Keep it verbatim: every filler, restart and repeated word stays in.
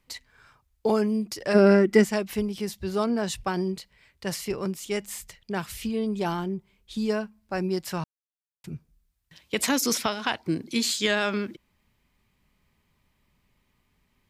Und äh, deshalb finde ich es besonders spannend, dass wir uns jetzt nach vielen Jahren hier bei mir zu Hause treffen. Jetzt hast du es verraten. Ich... Ähm